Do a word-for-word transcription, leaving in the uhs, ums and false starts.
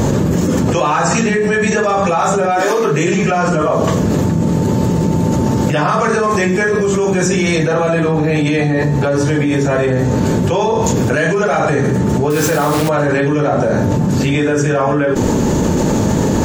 तो आज की डेट में भी जब आप क्लास लगा रहे हो तो डेली क्लास लगाओ। यहां पर जब हम देखते हैं तो कुछ लोग जैसे ये इधर वाले लोग हैं, ये हैं, गर्ल्स में भी ये सारे हैं, तो रेगुलर आते हैं। वो जैसे राम कुमार है, रेगुलर आता है, ठीक है, इधर से राहुल